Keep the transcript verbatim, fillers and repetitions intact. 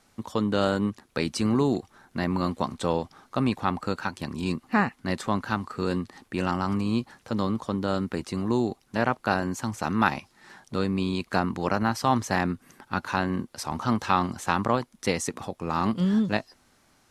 คนเดินไปจิงลู่ในเมืองกวางโจวก็มีความคึกคักอย่างยิ่งในช่วงค่ำคืนปีหลังๆนี้ถนนคนเดินไปจิงลู่ได้รับการสร้างสรรค์ใหม่โดยมีการบูรณะซ่อมแซมอาคารสองข้างทางสามร้อยเจ็ดสิบหกหลังและ